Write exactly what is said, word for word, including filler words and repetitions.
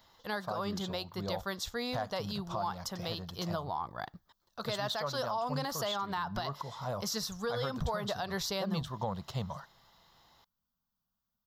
and are going to make the difference for you that you want to make in the long run. Okay, that's actually all I'm going to say on that, but it's just really important to understand. That means we're going to Kmart.